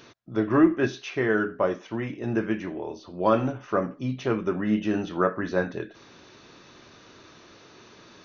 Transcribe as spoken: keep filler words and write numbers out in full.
The group is chaired by three individuals, one from each of the regions represented.